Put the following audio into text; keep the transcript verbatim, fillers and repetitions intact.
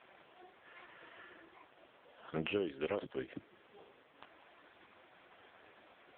Джой, здравствуй.